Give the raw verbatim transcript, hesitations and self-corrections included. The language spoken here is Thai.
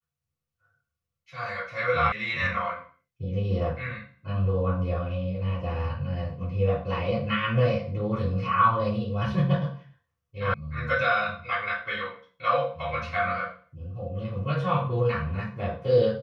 ใช่ครับใช้เวลาดีแน่นอนซีรีส์แบบอืมนั่งดูวันเดียวนี้น่าจะน่าบางทีแบบไหลนานด้วยดูถึงเช้าเลยนี่อีกวันเอออืมมันก็จะหนักๆไปอยู่แล้วของคุณแชมป์นะครับเหมือนผมเลยผมก็ชอบดูหนังนะแบบเออ